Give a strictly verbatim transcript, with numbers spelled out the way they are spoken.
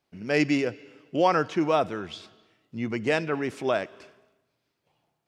and maybe one or two others, and you begin to reflect,